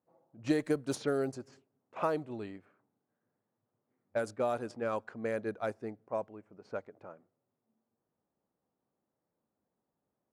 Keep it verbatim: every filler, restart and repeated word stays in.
Jacob discerns it's time to leave, as God has now commanded, I think, probably for the second time.